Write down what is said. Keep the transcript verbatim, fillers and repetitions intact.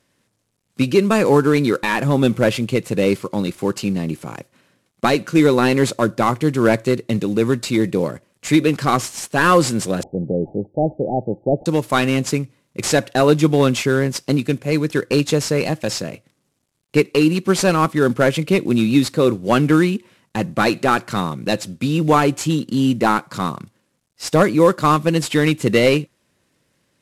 Begin by ordering your at-home impression kit today for only fourteen ninety-five. Bite Clear aligners are doctor-directed and delivered to your door. Treatment costs thousands less than braces, plus they offer flexible financing, accept eligible insurance, and you can pay with your H S A F S A. Get eighty percent off your impression kit when you use code WONDERY at byte dot com. That's B Y T E dot com. Start your confidence journey today.